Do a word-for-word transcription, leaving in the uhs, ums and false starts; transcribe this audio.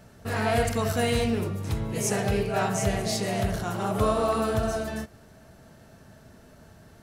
את כוחנו לצד מדבר זה של חרבות.